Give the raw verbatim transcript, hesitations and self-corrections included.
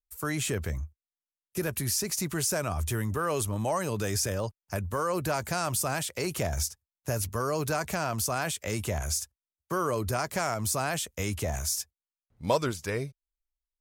free shipping. Get up to sixty percent off during Burrow's Memorial Day sale at burrow.com slash ACAST. That's burrow.com slash ACAST. burrow.com slash ACAST. Mother's Day